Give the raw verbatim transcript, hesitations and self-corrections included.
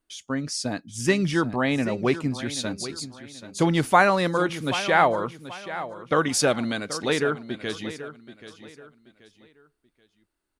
spring scent zings your brain and awakens your senses. So when you finally emerge from the shower thirty-seven minutes later, because you